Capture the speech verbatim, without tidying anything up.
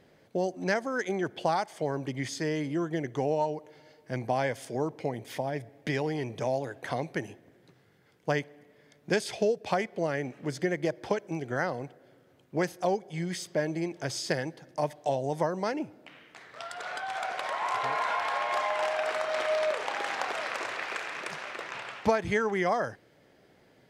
Well, never in your platform did you say you were going to go out and buy a four point five billion dollar company. Like, this whole pipeline was going to get put in the ground without you spending a cent of all of our money. But here we are.